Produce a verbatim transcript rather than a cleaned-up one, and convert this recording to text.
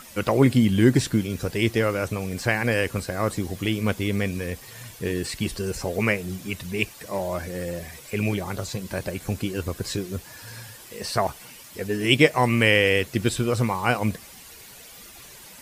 Jeg vil dårligt give lykkeskylden for det. Det har været sådan nogle interne konservative problemer, det men øh, skiftede formand i et væk og øh, alle mulige andre ting, der, der ikke fungerede for partiet. Så jeg ved ikke, om øh, det betyder så meget, om